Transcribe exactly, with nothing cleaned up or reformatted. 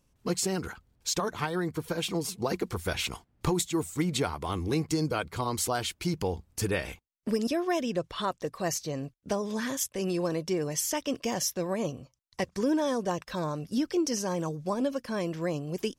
Like Sandra. Start hiring professionals like a professional. Post your free job on linkedin dot com slash people today. When you're ready to pop the question, the last thing you want to do is second guess the ring. At Blue Nile dot com, you can design a one-of-a-kind ring with the